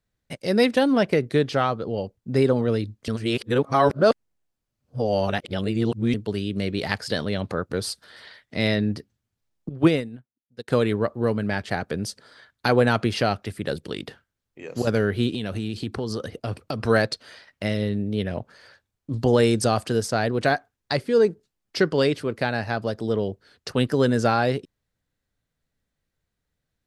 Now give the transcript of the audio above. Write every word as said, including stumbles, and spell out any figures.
And they've done like a good job. Well, they don't really or that young lady we believe maybe accidentally on purpose. And when the Cody Roman match happens, I would not be shocked if he does bleed. Yes. Whether he, you know, he he pulls a, a, a Brett and, you know, blades off to the side, which I, I feel like Triple H would kind of have like a little twinkle in his eye.